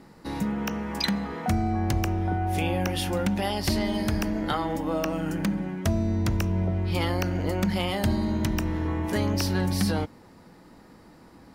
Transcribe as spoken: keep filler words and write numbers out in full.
Fears were passing over, hand in hand, things look so